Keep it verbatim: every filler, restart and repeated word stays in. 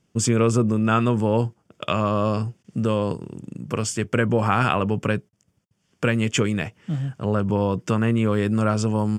musím rozhodnúť na novo uh, do proste pre Boha alebo pre, pre niečo iné. Uh-huh. Lebo to není o jednorazovom